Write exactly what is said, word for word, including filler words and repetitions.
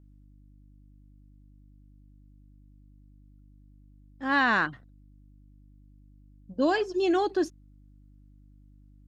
Ah, dois minutos